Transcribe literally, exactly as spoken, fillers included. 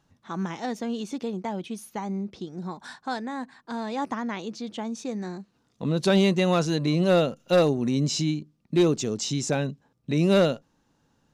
好，买二送一，一次给你带回去三瓶哈。好，那呃要打哪一支专线呢？我们的专线电话是零二二五零七六九七三零二